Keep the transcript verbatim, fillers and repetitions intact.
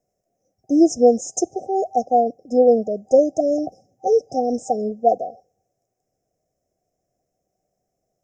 These winds typically occur during the daytime and calm sunny weather.